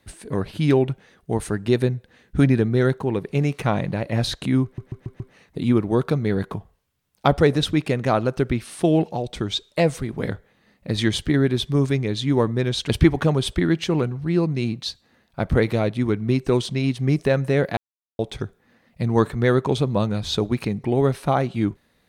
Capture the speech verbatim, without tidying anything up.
or healed or forgiven, who need a miracle of any kind, I ask you that you would work a miracle. I pray this weekend, God, let there be full altars everywhere as your Spirit is moving, as you are ministering, as people come with spiritual and real needs. I pray, God, you would meet those needs, meet them there at the altar, and work miracles among us so we can glorify you